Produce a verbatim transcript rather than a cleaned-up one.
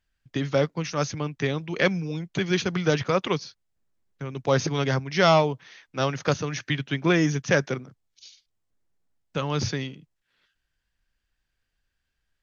teve, vai continuar se mantendo, é muito devido à estabilidade que ela trouxe. No pós-Segunda Guerra Mundial, na unificação do espírito inglês, etcétera, né? Então, assim,